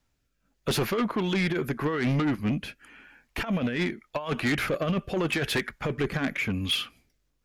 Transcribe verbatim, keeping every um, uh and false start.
As a vocal leader of the growing movement, Khamenei argued for unapologetic public actions.